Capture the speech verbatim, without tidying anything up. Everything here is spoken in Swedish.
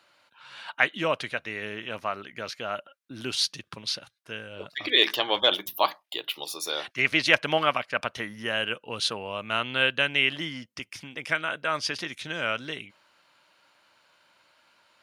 Jag tycker att det är i alla fall ganska lustigt på något sätt. Jag tycker det kan vara väldigt vackert, måste jag säga. Det finns jättemånga vackra partier och så, men den är lite, den kan anses lite knölig.